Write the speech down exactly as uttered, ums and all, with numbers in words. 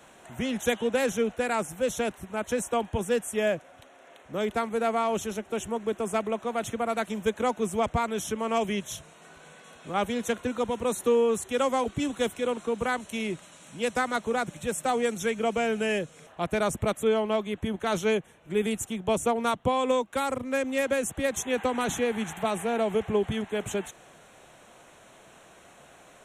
Wilczek uderzył, teraz wyszedł na czystą pozycję. No i tam wydawało się, że ktoś mógłby to zablokować. Chyba na takim wykroku złapany Szymonowicz. No a Wilczek tylko po prostu skierował piłkę w kierunku bramki. Nie tam akurat, gdzie stał Jędrzej Grobelny. A teraz pracują nogi piłkarzy gliwickich, bo są na polu karnym niebezpiecznie. Tomasiewicz dwa zero wypluł piłkę przed...